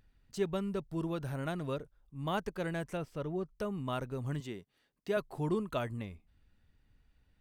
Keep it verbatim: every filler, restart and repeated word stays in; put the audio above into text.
ढाचेबंद पूर्वधारणांवर मात करण्याचा सर्वोत्तम मार्ग म्हणजे त्या खोडून काढणे.